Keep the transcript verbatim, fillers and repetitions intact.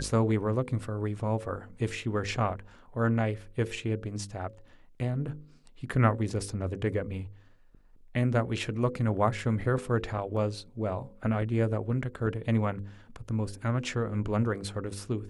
as though we were looking for a revolver if she were shot, or a knife if she had been stabbed, and he could not resist another dig at me. And that we should look in a washroom here for a towel was, well, an idea that wouldn't occur to anyone but the most amateur and blundering sort of sleuth.